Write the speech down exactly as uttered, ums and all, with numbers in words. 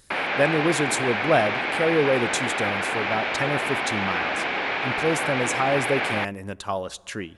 Then the wizards who are bled carry away the two stones for about ten or fifteen miles and place them as high as they can in the tallest tree.